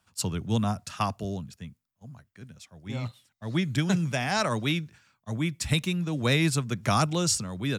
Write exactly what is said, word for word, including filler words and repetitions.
so that it will not topple. And you think, oh my goodness, are we yeah. are we doing that? Are we are we taking the ways of the godless, and are we